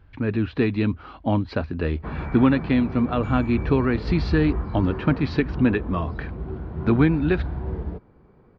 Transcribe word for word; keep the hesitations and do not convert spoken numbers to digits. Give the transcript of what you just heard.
Meadow Stadium on Saturday. The winner came from Alhagi Torre Cisse on the twenty-sixth minute mark. The win lifts